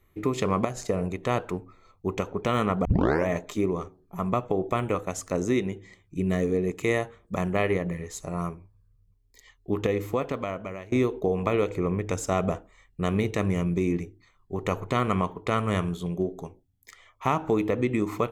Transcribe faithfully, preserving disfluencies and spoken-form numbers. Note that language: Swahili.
Kituo cha mabasi cha Rangi Tatu utakutana na barabara ya Kilwa ambapo upande wa kaskazini inayoelekea bandari ya Dar es Salaam. Utaifuata barabara hiyo kwa umbali wa kilomita saba na mita mia mbili. Utakutana na makutano ya mzunguko. Hapo itabidi ufuate